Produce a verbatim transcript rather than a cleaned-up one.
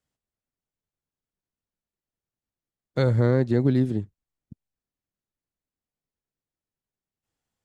Aham, Django Livre.